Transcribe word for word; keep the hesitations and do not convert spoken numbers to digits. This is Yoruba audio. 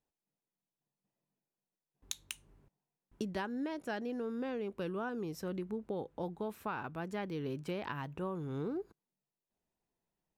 Ìdá mẹ́ta nínú mẹ́rin pẹ̀lú àmì ìsọdipúpọ̀ ọgọ́fà àbájáde rẹ̀ jẹ́ àádọ́rùn-ún.